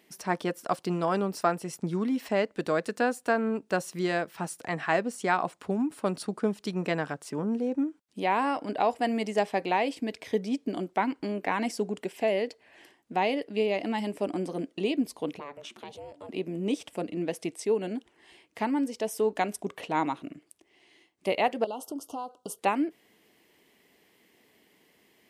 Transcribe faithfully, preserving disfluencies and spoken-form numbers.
Tag jetzt auf den neunundzwanzigsten Juli fällt, bedeutet das dann, dass wir fast ein halbes Jahr auf Pump von zukünftigen Generationen leben? Ja, und auch wenn mir dieser Vergleich mit Krediten und Banken gar nicht so gut gefällt, weil wir ja immerhin von unseren Lebensgrundlagen sprechen und eben nicht von Investitionen, kann man sich das so ganz gut klar machen. Der Erdüberlastungstag ist dann